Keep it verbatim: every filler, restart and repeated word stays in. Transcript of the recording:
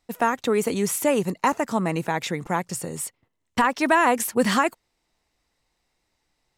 factories that use safe and ethical manufacturing practices. Pack your bags with high